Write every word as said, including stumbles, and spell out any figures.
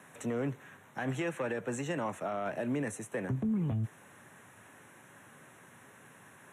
Afternoon. I'm here for the position of uh, admin assistant.